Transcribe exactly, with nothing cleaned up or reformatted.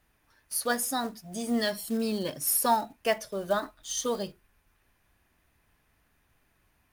soixante-dix-neuf mille cent quatre-vingts Choré